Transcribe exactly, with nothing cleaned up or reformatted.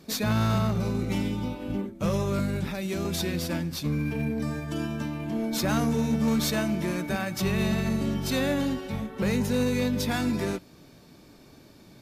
小雨偶尔还有些煽情，小湖泊像个大姐姐，背着远唱歌。